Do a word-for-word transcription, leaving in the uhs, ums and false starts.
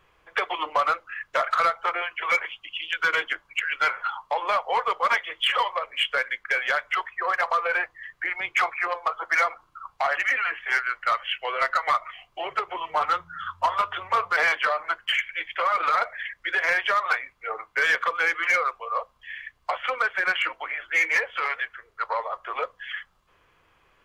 de bulunmanın, yani karakter oyuncuları ikinci derece, üçüncü derece, Allah orada bana geçiyor olan iştenlikler. Yani çok iyi oynamaları, filmin çok iyi olması falan ayrı bir meseledir tartışma olarak, ama orada bulunmanın anlatılmaz bir heyecanlı, iftiharla, bir de heyecanla izliyorum ve yakalayabiliyorum bunu. Asıl mesele şu, bu izleyi niye söylediğim filmle bağlantılı?